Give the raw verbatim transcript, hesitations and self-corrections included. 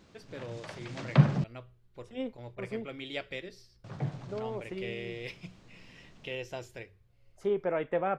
pero seguimos regando, ¿no? Por, sí, como por pues ejemplo sí. Emilia Pérez. No, no hombre, sí. qué, qué desastre. Sí, pero ahí te va,